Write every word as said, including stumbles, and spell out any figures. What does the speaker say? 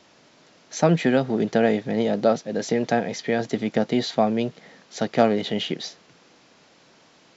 some children who interact with many adults at the same time experience difficulties forming secure relationships